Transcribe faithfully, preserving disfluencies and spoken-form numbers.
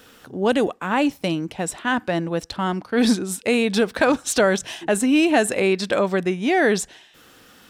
What do I think has happened with Tom Cruise's age of co-stars as he has aged over the years?